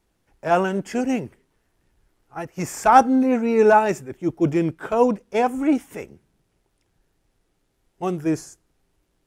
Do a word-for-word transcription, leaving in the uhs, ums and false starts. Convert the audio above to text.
Alan Turing, right? He suddenly realized that you could encode everything on this